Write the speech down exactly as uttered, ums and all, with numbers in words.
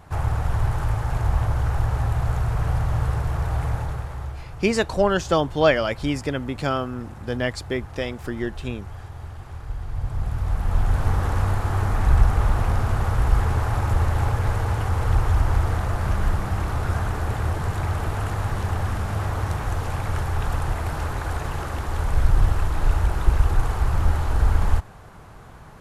He's a cornerstone player. Like, he's going to become the next big thing for your team.